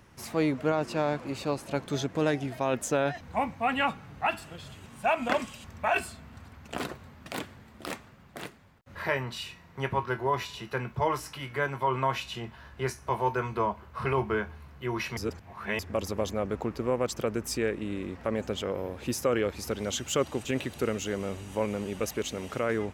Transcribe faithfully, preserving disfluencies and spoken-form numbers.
Swoich braciach i siostrach, którzy polegli w walce. Kompania, baczność! Za mną! Marsz! Chęć niepodległości, ten polski gen wolności jest powodem do chluby i uśmiechu. Jest bardzo ważne, aby kultywować tradycje i pamiętać o historii, o historii naszych przodków, dzięki którym żyjemy w wolnym i bezpiecznym kraju.